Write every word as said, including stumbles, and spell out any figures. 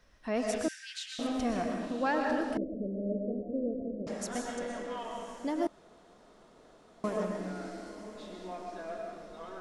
Her exclamation of terror, her wild look at him was something he had expected. Never more than